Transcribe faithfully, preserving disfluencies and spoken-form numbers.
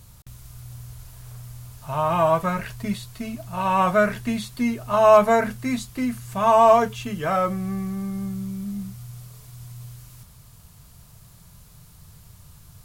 Avertisti, avertisti, avertisti faciem.